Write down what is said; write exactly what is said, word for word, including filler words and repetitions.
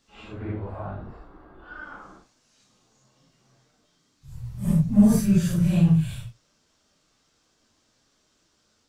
should be able to find it. The most beautiful thing